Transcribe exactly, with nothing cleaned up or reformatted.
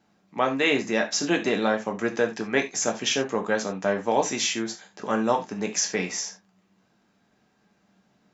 Monday is the absolute deadline for Britain to make sufficient progress on divorce issues to unlock the next phase.